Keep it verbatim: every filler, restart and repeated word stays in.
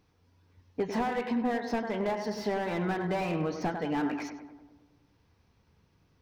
It's hard to compare something necessary and mundane with something unexpected.